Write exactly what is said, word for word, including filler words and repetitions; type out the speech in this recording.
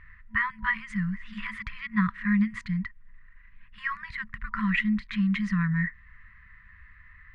Bound by his oath, he hesitated not for an instant. He only took the precaution to change his armor.